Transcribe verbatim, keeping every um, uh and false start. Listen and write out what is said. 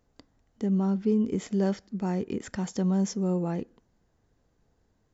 Dermaveen IS loved By its customers worldwide